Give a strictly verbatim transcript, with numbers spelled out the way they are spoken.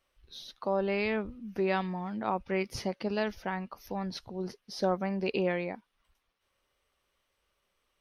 Scolaire-Viamont operates secular francophone schools serving the area.